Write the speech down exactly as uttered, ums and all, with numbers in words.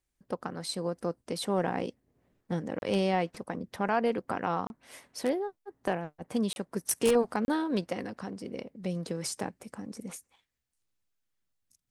とかの仕事って将来、なんだろう、エーアイ とかに取られるから、それだったら手に職つけようかな、みたいな感じで勉強したって感じですね。